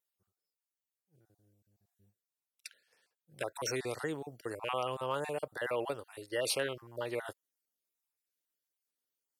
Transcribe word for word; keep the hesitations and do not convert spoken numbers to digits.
de acoso y derribo, por llamarlo de alguna manera, pero bueno, ya es el mayor